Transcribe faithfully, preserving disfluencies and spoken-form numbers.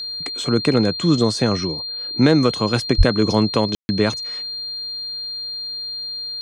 sur lequel on a tous dansé un jour. Même votre respectable grande-tante Gilberte,